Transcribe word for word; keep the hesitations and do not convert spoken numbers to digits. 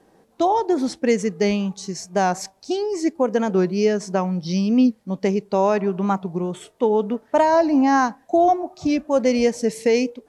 Todos os presidentes das quinze coordenadorias da Undime, no território do Mato Grosso todo, para alinhar como que poderia ser feito